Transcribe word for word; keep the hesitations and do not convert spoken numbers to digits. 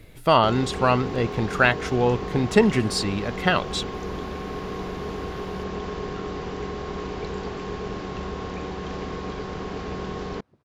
funds from a contractual contingency account.